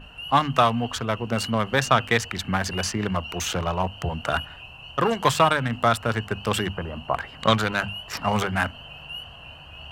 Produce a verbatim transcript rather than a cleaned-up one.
antaumuksella, kuten sanoin, Vesa Keskismäisillä silmäpusseilla loppuun tää runkosarja, niin päästään sitten tosipelien pariin. On se näin. On se näin.